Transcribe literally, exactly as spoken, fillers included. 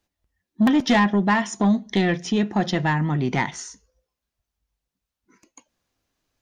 مال جر و بحث با اون قرتی پاچه ور مالیده است.